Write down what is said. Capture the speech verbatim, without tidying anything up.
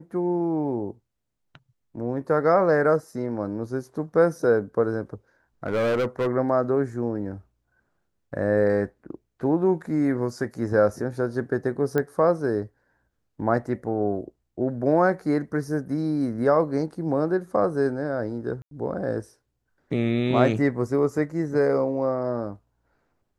muito, muita galera assim, mano. Não sei se tu percebe, por exemplo, a galera programador júnior. É, tu- tudo que você quiser assim, o ChatGPT consegue fazer. Mas, tipo, o bom é que ele precisa de, de alguém que manda ele fazer, né? Ainda. O bom é esse. Mas, Sim. tipo, se você quiser uma.